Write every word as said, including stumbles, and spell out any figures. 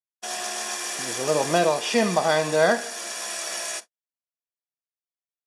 There's a little metal shim behind there.